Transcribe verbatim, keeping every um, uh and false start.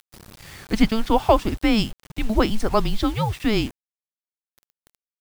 而且征收耗水费并不会影响到民生用水。